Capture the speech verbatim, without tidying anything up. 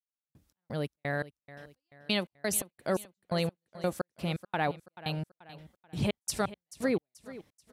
don't really care. I mean, of course, originally when Gopher came out, I was getting hits from everywhere.